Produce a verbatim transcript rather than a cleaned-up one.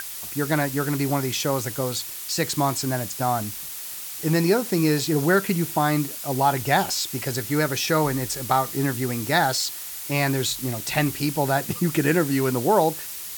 You're gonna you're gonna be one of these shows that goes six months and then it's done. And then the other thing is, you know, where could you find a lot of guests? Because if you have a show and it's about interviewing guests, and there's, you know, ten people that you could interview in the world,